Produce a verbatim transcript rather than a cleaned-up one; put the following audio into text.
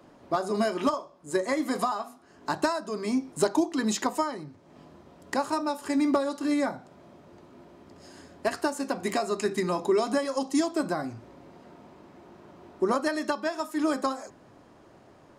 ואז הוא אומר, לא, זה A ו-W, אתה אדוני זקוק למשקפיים. ככה מאבחנים בעיות ראייה. איך תעשה את הבדיקה הזאת לתינוק? הוא לא יודע אותיות עדיין. הוא לא יודע לדבר אפילו את ה...